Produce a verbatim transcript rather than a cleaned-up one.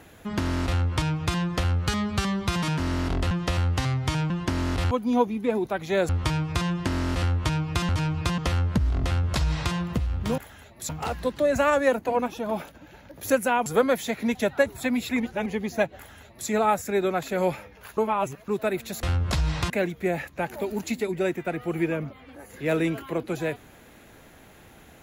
Vodního výběhu, takže no, a toto je závěr toho našeho předzávodu. Zveme všechny, že teď přemýšlím, že by se přihlásili do našeho provázu tady v České Lípě, tak to určitě udělejte tady pod videem, je link, protože